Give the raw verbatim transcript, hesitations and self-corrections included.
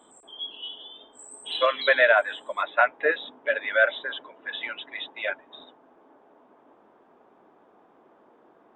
Són venerades com a santes per diverses confessions cristianes.